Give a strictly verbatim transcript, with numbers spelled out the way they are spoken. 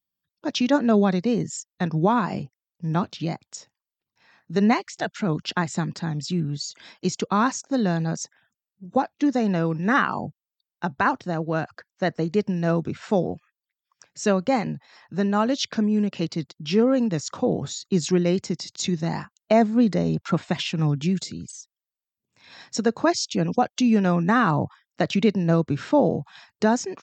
but you don't know what it is and why, not yet. The next approach I sometimes use is to ask the learners, what do they know now about their work that they didn't know before? So again, the knowledge communicated during this course is related to their everyday professional duties. So the question, what do you know now that you didn't know before, doesn't